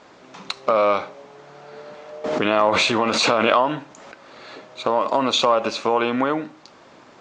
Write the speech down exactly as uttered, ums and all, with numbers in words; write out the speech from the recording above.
uh, we now obviously want to turn it on. So on the side, this volume wheel,